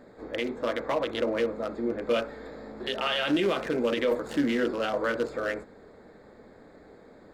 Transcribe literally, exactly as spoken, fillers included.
right? So I could probably get away with not doing it, but I, I knew I couldn't let it go for two years without registering.